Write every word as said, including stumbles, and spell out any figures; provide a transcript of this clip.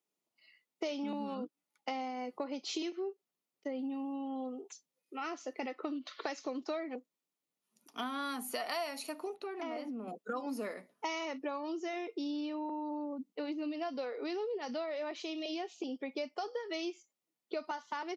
Tenho uhum. é, corretivo. Tenho... Nossa, cara, como tu faz contorno? Ah, é, acho que é contorno é. mesmo. Bronzer. É, bronzer e o, o iluminador. O iluminador eu achei meio assim, porque toda vez que eu passava